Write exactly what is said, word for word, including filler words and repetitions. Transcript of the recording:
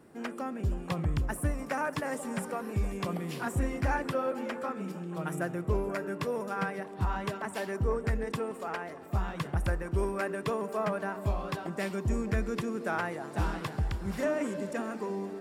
Coming, coming. I say that blessings coming, coming. I say that glory coming, coming. As I dey go, I dey go higher, higher. As I dey go, then they throw fire, fire. As I dey go, I dey go further, further. Then go do, then go do tire, tire. We dey in the jungle.